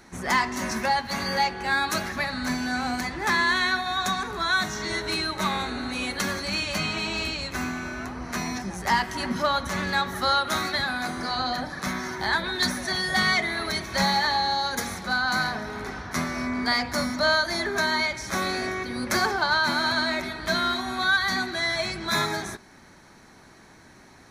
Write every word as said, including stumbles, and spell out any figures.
I can drive it like I'm a criminal, and I won't watch if you want me to leave. Cause I keep holding out for a miracle. I'm just a lighter without a spark, like a bullet right straight through the heart.